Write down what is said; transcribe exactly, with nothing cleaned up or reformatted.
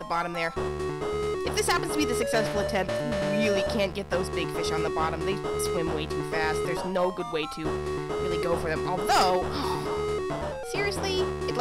the bottom there. If this happens to be the successful attempt, you really can't get those big fish on the bottom. They swim way too fast. There's no good way to really go for them. Although, seriously, it